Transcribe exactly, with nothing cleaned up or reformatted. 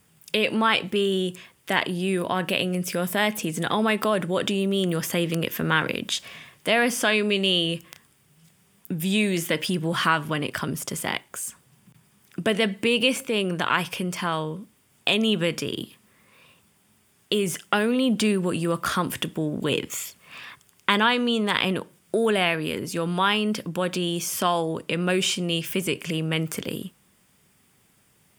It might be that you are getting into your thirties and, oh my God, what do you mean you're saving it for marriage? There are so many views that people have when it comes to sex. But the biggest thing that I can tell anybody is only do what you are comfortable with. And I mean that in all areas, your mind, body, soul, emotionally, physically, mentally.